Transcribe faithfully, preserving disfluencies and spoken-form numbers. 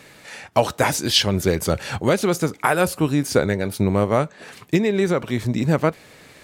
Auch das ist schon seltsam. Und weißt du, was das Allerskurrilste an der ganzen Nummer war? In den Leserbriefen, die in der Watt